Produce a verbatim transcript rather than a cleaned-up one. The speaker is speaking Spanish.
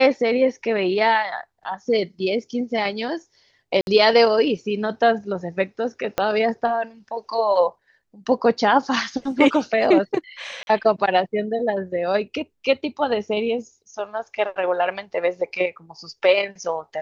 series que veía hace diez, quince años, el día de hoy, y sí notas los efectos que todavía estaban un poco, un poco chafas, un poco feos a comparación de las de hoy. ¿Qué, qué tipo de series son las que regularmente ves? ¿De qué? ¿Como suspenso,